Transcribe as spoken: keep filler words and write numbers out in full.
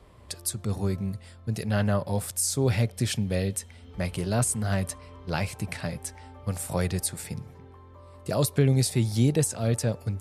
zu beruhigen und in einer oft so hektischen Welt mehr Gelassenheit, Leichtigkeit und Freude zu finden. Die Ausbildung ist für jedes Alter und